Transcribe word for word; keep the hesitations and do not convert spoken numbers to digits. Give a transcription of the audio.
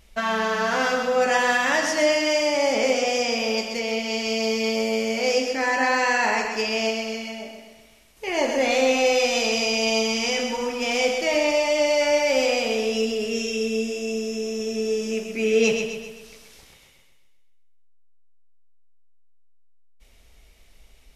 αγοράζεται η χαρά και δεν πουλιέται η λύπη.